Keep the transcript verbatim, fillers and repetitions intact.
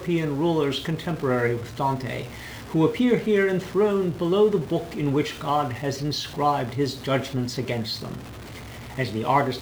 European rulers contemporary with Dante, who appear here enthroned below the book in which God has inscribed his judgments against them. As the artist